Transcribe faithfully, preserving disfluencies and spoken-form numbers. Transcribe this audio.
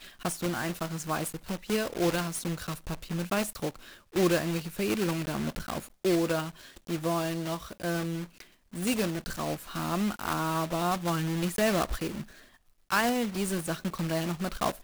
Hast du ein einfaches weißes Papier oder hast du ein Kraftpapier mit Weißdruck oder irgendwelche Veredelungen da mit drauf oder die wollen noch ähm, Siegel mit drauf haben, aber wollen die nicht selber prägen. All diese Sachen kommen da ja noch mit drauf.